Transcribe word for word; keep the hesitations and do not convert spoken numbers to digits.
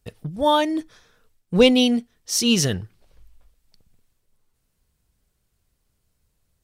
One winning season.